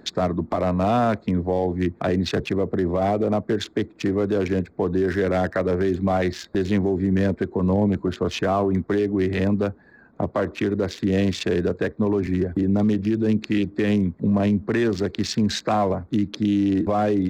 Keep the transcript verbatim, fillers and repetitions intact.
Estado do Paraná, que envolve a iniciativa privada na perspectiva de a gente poder gerar cada vez mais desenvolvimento econômico e social, emprego e renda a partir da ciência e da tecnologia. E na medida em que tem uma empresa que se instala e que vai